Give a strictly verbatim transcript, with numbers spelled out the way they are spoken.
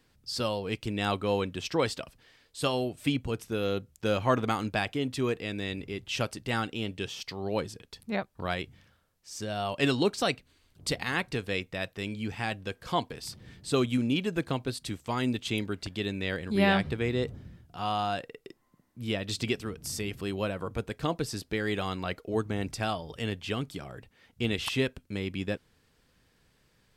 so it can now go and destroy stuff. So Fi puts the, the heart of the mountain back into it, and then it shuts it down and destroys it. Yep. Right? So, and it looks like to activate that thing, you had the compass. So you needed the compass to find the chamber to get in there and yeah. reactivate it. Uh, yeah, just to get through it safely, whatever. But the compass is buried on, like, Ord Mantell in a junkyard, in a ship, maybe, that...